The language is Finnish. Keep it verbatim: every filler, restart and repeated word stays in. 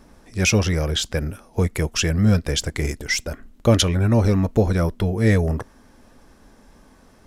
ja sosiaalisten oikeuksien myönteistä kehitystä. Kansallinen ohjelma pohjautuu E U:n